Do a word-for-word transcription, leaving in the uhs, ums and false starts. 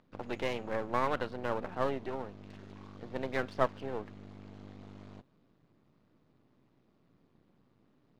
of the game where Llama doesn't know what the hell he's doing. He's gonna get himself killed.